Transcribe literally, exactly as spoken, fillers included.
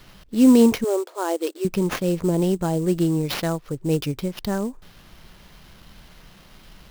You mean to imply that you can save money by leaguing yourself with Major Tifto?